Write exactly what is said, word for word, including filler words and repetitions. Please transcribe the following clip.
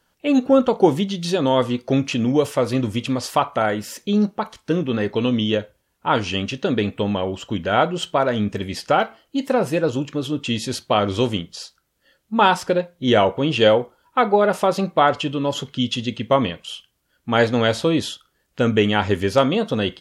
Enquanto a covid dezenove continua fazendo vítimas fatais e impactando na economia, a gente também toma os cuidados para entrevistar e trazer as últimas notícias para os ouvintes. Máscara e álcool em gel agora fazem parte do nosso kit de equipamentos. Mas não é só isso. Também há revezamento na equipe.